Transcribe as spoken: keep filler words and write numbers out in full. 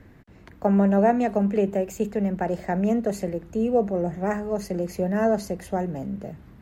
Con monogamia completa existe un emparejamiento selectivo por los rasgos seleccionados sexualmente.